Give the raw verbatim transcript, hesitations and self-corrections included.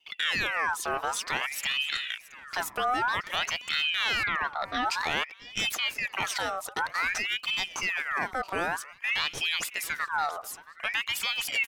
Service desk has been liberated remotely. It says questions and answers and connected with others that have specific needs. Remember service